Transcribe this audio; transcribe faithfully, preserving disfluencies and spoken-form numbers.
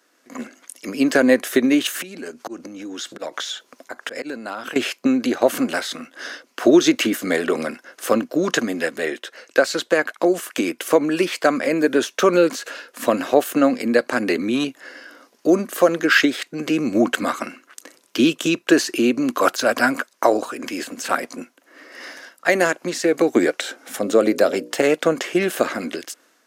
Im Internet finde ich viele Good News Blogs, aktuelle Nachrichten, die hoffen lassen, Positivmeldungen von Gutem in der Welt, dass es bergauf geht, vom Licht am Ende des Tunnels, von Hoffnung in der Pandemie und von Geschichten, die Mut machen. Die gibt es eben Gott sei Dank auch in diesen Zeiten. Eine hat mich sehr berührt, von Solidarität und Hilfe handelt.